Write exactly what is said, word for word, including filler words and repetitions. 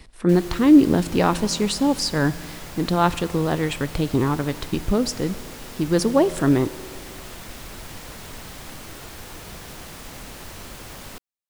From the time you left the office yourself, sir, until after the letters were taken out of it to be posted, he was away from it.